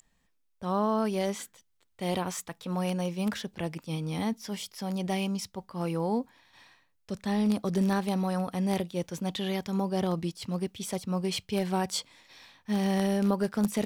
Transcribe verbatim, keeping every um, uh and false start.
To jest teraz takie moje największe pragnienie, coś, co nie daje mi spokoju, totalnie odnawia moją energię, to znaczy, że ja to mogę robić, mogę pisać, mogę śpiewać, yy, mogę koncertować,